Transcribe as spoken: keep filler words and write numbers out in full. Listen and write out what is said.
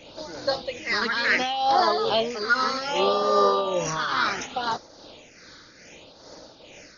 Something happened. Aloha.